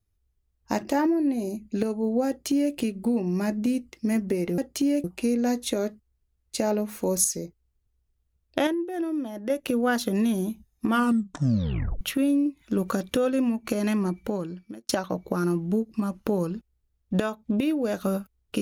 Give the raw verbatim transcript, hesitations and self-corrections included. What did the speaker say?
Atamo ni lobowa tye ki gum madit me bedo watye ki lacot calo fosse. En bene omedde ki waco ni man cwiny lukatoli mukene mapol me cako kwano buk mapol dok biweko